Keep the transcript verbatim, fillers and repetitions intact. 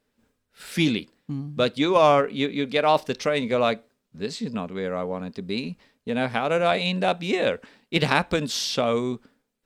feeling. Mm. But you are you, you get off the train, you go like, this is not where I wanted to be. You know, how did I end up here? It happens so